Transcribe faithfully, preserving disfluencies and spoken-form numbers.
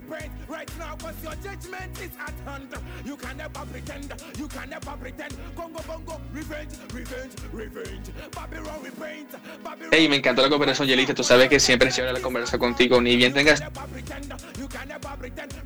Right now, cause your judgment is at hand. You can never pretend, you can never pretend. Congo Bongo, revenge, revenge, revenge. Babylon repaint, Babylon. Hey, me encantó la cooperación, Yelita. Tú sabes que siempre es chévere la conversa contigo, ni bien tengas